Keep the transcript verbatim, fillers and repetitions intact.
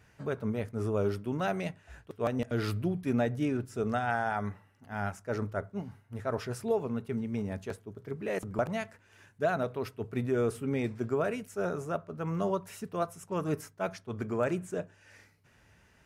об этом я их называю ждунами, то они ждут и надеются на, скажем так, ну, нехорошее слово, но тем не менее часто употребляется, договорняк, да, на то, что придет, сумеет договориться с Западом, но вот ситуация складывается так, что договориться